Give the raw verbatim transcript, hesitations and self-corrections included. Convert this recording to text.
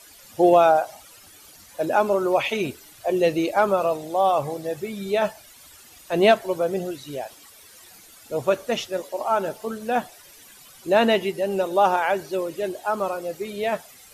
هو الأمر الوحيد الذي أمر الله نبيه أن يطلب منه الزيادة. لو فتشنا القرآن كله لا نجد أن الله عز وجل أمر نبيه